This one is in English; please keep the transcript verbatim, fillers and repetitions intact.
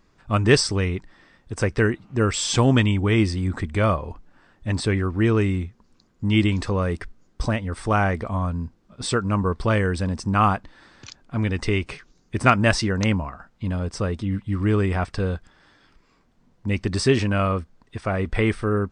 On this slate, it's like there there are so many ways that you could go, and so you're really needing to like plant your flag on a certain number of players, and it's not I'm going to take it's not Messi or Neymar. You know, it's like you you really have to make the decision of, if I pay for